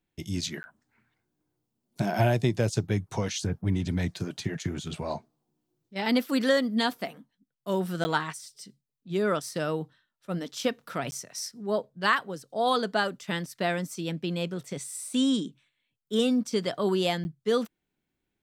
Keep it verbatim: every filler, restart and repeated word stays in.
easier. And I think that's a big push that we need to make to the tier twos as well. Yeah, and if we learned nothing over the last year or so from the chip crisis, well, that was all about transparency and being able to see into the O E M build